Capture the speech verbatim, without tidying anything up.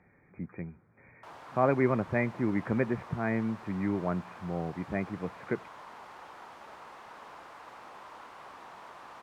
teaching. Father, we want to thank you. We commit this time to you once more. We thank you for Scripture.